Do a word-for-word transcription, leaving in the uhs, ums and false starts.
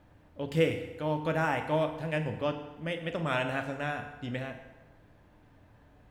โอเคก็ก็ได้ก็ถ้างั้นผมก็ไม่ไม่ต้องมาแล้วนะฮะครั้งหน้าดีไหมฮะ